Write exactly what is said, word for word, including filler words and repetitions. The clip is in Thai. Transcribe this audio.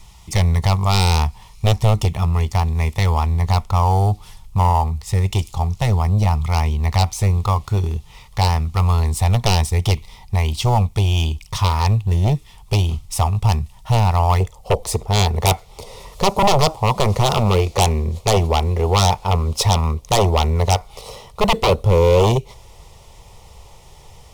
กันนะครับว่านักธุรกิจอเมริกันในไต้หวันนะครับเขามองเศรษฐกิจของไต้หวันอย่างไรนะครับซึ่งก็คือการประเมินสถานการณ์เศรษฐกิจในช่วงปีขานหรือปีสองพันห้าร้อยหกสิบห้านะครับครับคุณผู้ชมครับหอการค้าอเมริกันไต้หวันหรือว่าอัมชัมไต้หวันนะครับก็ได้เปิดเผย